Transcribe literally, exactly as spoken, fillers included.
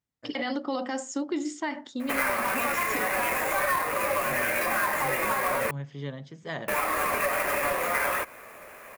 Querendo colocar suco de saquinho no um refrigerante zero.